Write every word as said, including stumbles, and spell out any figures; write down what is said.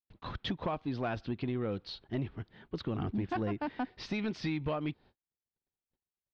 two coffees last week, and he wrote, and he, what's going on with me? It's late. Stephen C. bought me